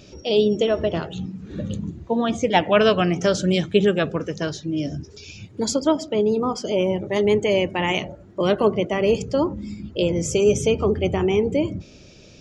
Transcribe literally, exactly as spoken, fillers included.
e interoperable. ¿Cómo es el acuerdo con Estados Unidos? ¿Qué es lo que aporta Estados Unidos? Nosotros venimos eh, realmente para poder concretar esto, el C D C concretamente,